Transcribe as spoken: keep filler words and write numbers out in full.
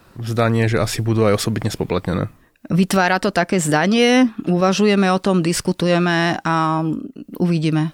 zdanie, že asi budú aj osobitne spoplatnené. Vytvára to také zdanie, uvažujeme o tom, diskutujeme a uvidíme.